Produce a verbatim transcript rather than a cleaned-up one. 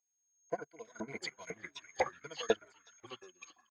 Tervetuloa Aino Miritsin pariin.